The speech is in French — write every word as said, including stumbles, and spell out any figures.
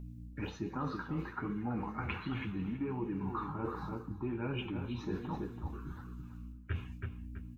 Elle s'est inscrite comme membre actif des Libéraux-démocrates dès l'âge de dix-sept ans.